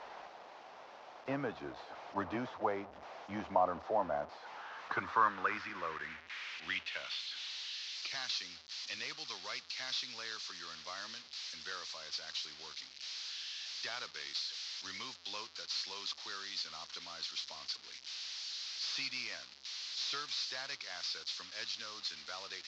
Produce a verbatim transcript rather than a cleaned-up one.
Images, reduce weight, use modern formats, confirm lazy loading, retest. Caching, enable the right caching layer for your environment and verify it's actually working. Database, remove bloat that slows queries and optimize responsibly. C D N, serve static assets from edge nodes and validate